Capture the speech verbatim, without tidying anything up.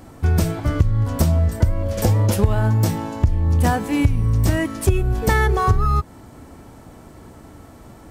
Toi, t'as vu petite maman?